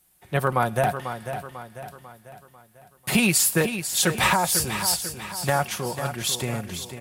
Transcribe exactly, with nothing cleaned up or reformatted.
Never mind that. Never mind that. Never mind that. Never mind that. Peace that surpasses natural understanding.